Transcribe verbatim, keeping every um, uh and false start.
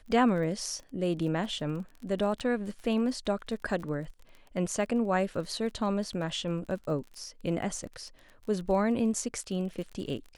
Damaris, Lady Masham, the daughter of the famous Doctor Cudworth and second wife of Sir Thomas Masham of Oates, in Essex, was born in sixteen fifty-eight.